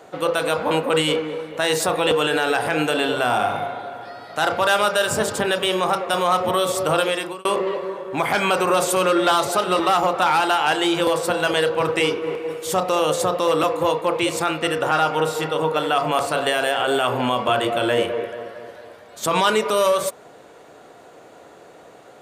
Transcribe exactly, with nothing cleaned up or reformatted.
জ্ঞাপন করি, তাই সকলে বলেন আলহামদুলিল্লাহ। তারপরে আমাদের শ্রেষ্ঠ নবী মহাত্মা মহাপুরুষ ধর্মের গুরু মুহাম্মদুর রাসূলুল্লাহ সাল্লাল্লাহু তাআলা আলাইহি ওয়াসাল্লামের প্রতি শত শত লক্ষ কোটি শান্তির ধারা বর্ষিত হোক। আল্লাহুম্মা সাল্লি আলাইহি আল্লাহুম্মা বারিক আলাইহি। সম্মানিত